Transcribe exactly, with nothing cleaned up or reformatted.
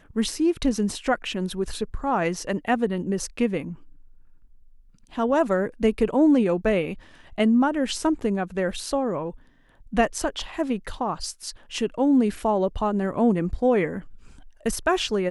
received his instructions with surprise and evident misgiving. However, they could only obey, and mutter something of their sorrow, that such heavy costs should only fall upon their own employer, especially